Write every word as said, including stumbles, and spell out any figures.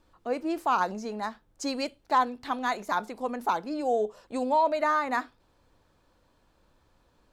เอ้ยพี่ฝากจริงๆนะชีวิตการทำงานอีกสามสิบคนมันฝากที่อยู่อยู่โง่ไม่ได้นะ